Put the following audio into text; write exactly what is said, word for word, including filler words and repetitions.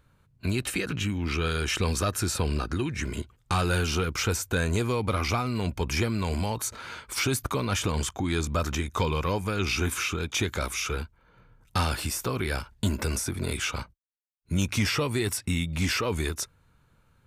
Nie twierdził, że Ślązacy są nadludźmi, ale że przez tę niewyobrażalną podziemną moc wszystko na Śląsku jest bardziej kolorowe, żywsze, ciekawsze, a historia intensywniejsza. Nikiszowiec i Giszowiec